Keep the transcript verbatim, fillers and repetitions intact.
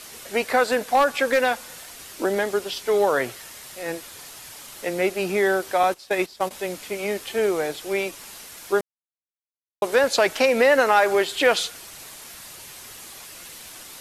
Because in part you're going to remember the story. And, and maybe hear God say something to you too as we remember events. I came in and I was just